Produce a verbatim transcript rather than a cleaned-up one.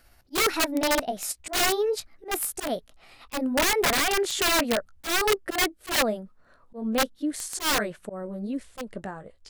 You have made a strange mistake, and one that I am sure your own good feeling will make you sorry for when you think about it.